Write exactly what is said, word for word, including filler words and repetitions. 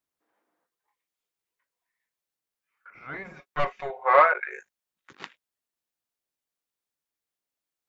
Жизнь в Португалии.